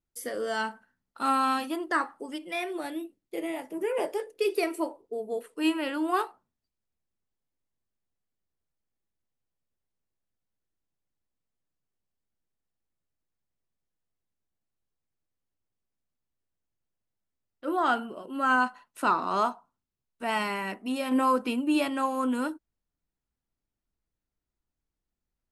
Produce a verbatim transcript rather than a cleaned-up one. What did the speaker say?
sự ờ, dân tộc của Việt Nam mình, cho nên là tôi rất là thích cái trang phục của bộ phim này luôn á. Đúng rồi, mà phở và piano, tiếng piano nữa.